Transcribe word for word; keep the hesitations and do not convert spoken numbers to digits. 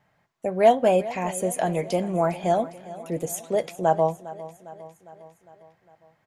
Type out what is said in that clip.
The railway passes under Dinmore Hill through the split level.